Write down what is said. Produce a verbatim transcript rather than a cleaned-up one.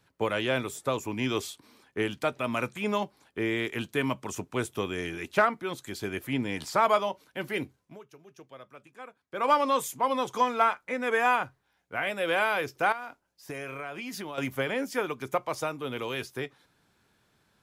por allá en los Estados Unidos, el Tata Martino, eh, el tema, por supuesto, de, de Champions, que se define el sábado, en fin, mucho, mucho para platicar, pero vámonos, vámonos con la N B A. La N B A está cerradísimo, a diferencia de lo que está pasando en el oeste.